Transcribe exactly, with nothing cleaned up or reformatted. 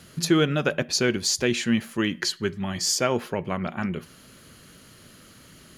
To another episode of Stationery Freaks with myself, Rob Lambert, and